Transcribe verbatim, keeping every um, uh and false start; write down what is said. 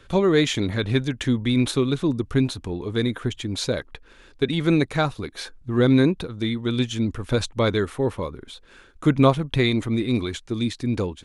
Toleration had hitherto been so little the principle of any Christian sect that even the Catholics, the remnant of the religion professed by their forefathers, could not obtain from the English the least indulgence.